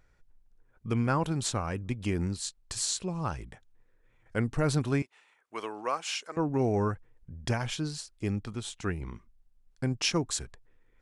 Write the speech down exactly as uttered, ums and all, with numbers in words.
The mountainside begins to slide, and presently, with a rush and a roar, dashes into the stream, and chokes it,